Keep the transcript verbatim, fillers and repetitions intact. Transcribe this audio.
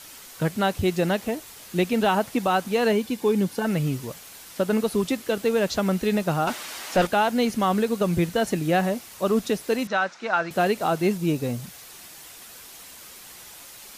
घटना खेदजनक है, लेकिन राहत की बात यह रही कि कोई नुकसान नहीं हुआ। सदन को सूचित करते हुए रक्षा मंत्री ने कहा, सरकार ने इस मामले को गंभीरता से लिया है और उच्च स्तरीय जांच के आधिकारिक आदेश दिए गए हैं।